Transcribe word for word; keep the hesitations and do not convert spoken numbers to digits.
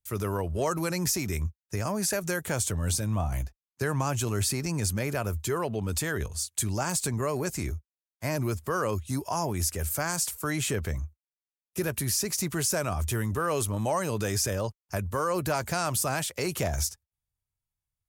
For their award-winning seating, they always have their customers in mind. Their modular seating is made out of durable materials to last and grow with you. And with Burrow, you always get fast, free shipping. Get up to sixty percent off during Burrow's Memorial Day sale at burrow.com slash ACAST.